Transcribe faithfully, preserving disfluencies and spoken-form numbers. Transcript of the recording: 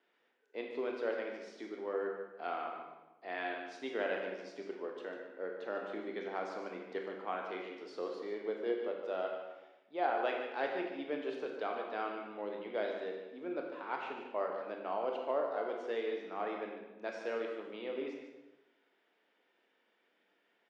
Influencer, I think it's a stupid word. Um, and sneakerhead, I think, is a stupid word term, or term too, because it has so many different connotations associated with it. But uh, yeah, like I think even just to dumb it down even more than you guys did, even the passion part and the knowledge part, I would say is not even necessarily, for me at least,